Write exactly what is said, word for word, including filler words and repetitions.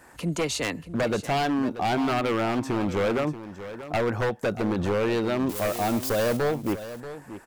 condition. By the time I'm not around to enjoy them, I would hope that the majority of them are unplayable